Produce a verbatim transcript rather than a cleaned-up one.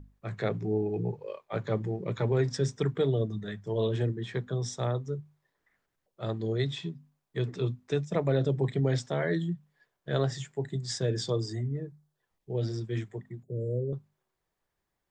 acabou, acabou, acabou a gente se atropelando, né? Então ela geralmente fica cansada à noite. Eu, eu tento trabalhar até um pouquinho mais tarde. Ela assiste um pouquinho de série sozinha, ou às vezes eu vejo um pouquinho com ela.